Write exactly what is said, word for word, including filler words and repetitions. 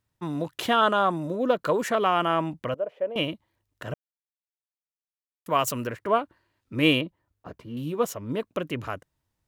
मुख्यानां मूलकौशलानां प्रदर्शने कर्मचारिणाम् आत्मविश्वासं दृष्ट्वा मे अतीव सम्यक् प्रतिभाति।